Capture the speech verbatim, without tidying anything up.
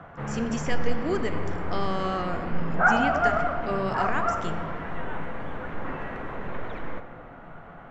В семидесятые годы э, директор э, арабский